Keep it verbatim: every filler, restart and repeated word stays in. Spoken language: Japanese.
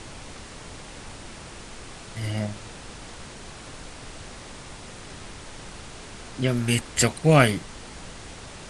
ええ、いや、めっちゃ怖い。